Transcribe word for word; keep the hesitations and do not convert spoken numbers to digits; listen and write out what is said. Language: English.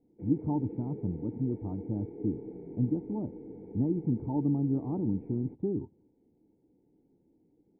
You call the shots on what's in your podcast, too. And guess what? Now you can call them on your auto insurance, too.